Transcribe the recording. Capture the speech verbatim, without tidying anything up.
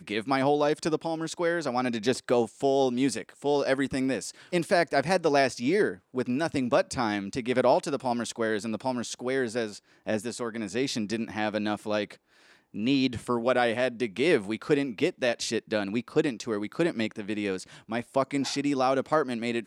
give my whole life to the Palmer Squares. I wanted to just go full music, full everything this. In fact, I've had the last year with nothing but time to give it all to the Palmer Squares, and the Palmer Squares as as this organization didn't have enough like need for what I had to give. We couldn't get that shit done. We couldn't tour. We couldn't make the videos. My fucking shitty loud apartment made it